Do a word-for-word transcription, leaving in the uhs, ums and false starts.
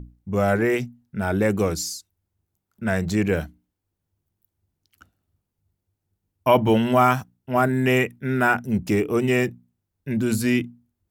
Buhari na Lagos, Nigeria. Ọ bụ nwa nwanne nna nke onye nduzi